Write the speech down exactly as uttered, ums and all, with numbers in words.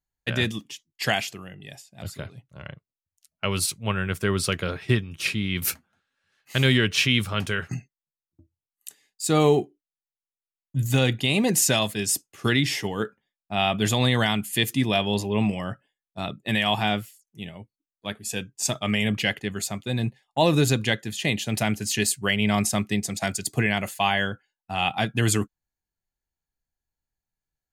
I did ch- trash the room. Yes, absolutely. Okay. All right. I was wondering if there was like a hidden Chieve. I know you're a Chieve hunter. So the game itself is pretty short. Uh, there's only around fifty levels, a little more. Uh, and they all have, you know, like we said, a main objective or something. And all of those objectives change. Sometimes it's just raining on something. Sometimes it's putting out a fire. Uh, I, there was a